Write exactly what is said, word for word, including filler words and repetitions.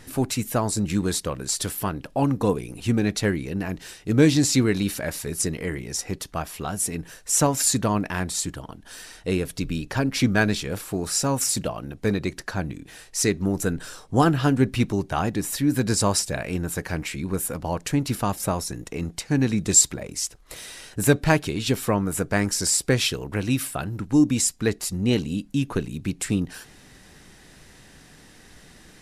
forty thousand U S dollars to fund ongoing humanitarian and emergency relief efforts in areas hit by floods in South Sudan and Sudan. A F D B country manager for South Sudan, Benedict Kanu, said more than one hundred people died through the disaster in the country, with about twenty-five thousand internally displaced. The package from the bank's special relief fund will be split nearly equally between